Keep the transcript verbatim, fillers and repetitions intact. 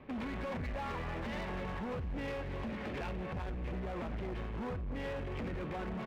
We go with that good news. Long time we are rocking good news. Me the one